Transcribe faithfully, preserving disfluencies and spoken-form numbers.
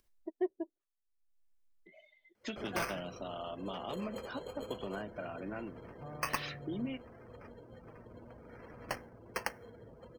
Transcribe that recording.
ちょっとだからさ、まああんまり勝ったことないからあれなんだよ。イメ